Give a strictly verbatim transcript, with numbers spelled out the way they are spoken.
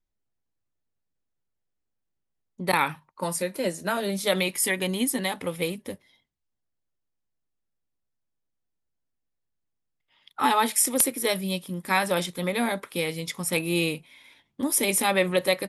Dá, com certeza. Não, a gente já meio que se organiza, né? Aproveita. Ah, eu acho que se você quiser vir aqui em casa, eu acho até melhor, porque a gente consegue, não sei, sabe, a biblioteca